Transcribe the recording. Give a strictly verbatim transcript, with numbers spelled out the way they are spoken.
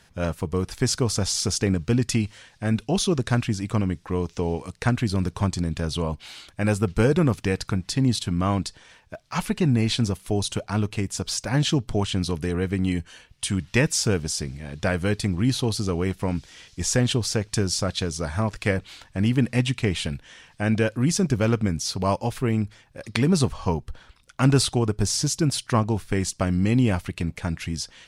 uh, for both fiscal sustainability and also the country's economic growth, or countries on the continent as well. And as the burden of debt continues to mount, African nations are forced to allocate substantial portions of their revenue to debt servicing, uh, diverting resources away from essential sectors such as uh, healthcare and even education. And uh, recent developments, while offering uh, glimmers of hope, underscore the persistent struggle faced by many African countries